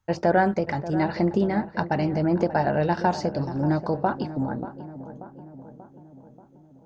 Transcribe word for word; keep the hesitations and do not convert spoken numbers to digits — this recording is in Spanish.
Restaurante, cantina argentina, aparentemente para relajarse tomando una copa y fumando.